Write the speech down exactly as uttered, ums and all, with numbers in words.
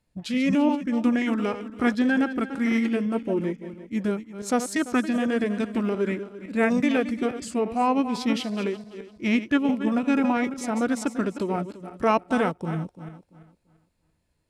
ജീനോ പിന്തുണയുള്ള പ്രജനന പ്രക്രിയയിൽ എന്ന പോലെ ഇത് സസ്യപ്രജനന രംഗത്തുള്ളവരെ രണ്ടിലധികം സ്വഭാവ വിശേഷങ്ങളെ ഏറ്റവും ഗുണകരമായി സമരസപ്പെടുത്തുവാൻ പ്രാപ്തരാക്കുന്നു.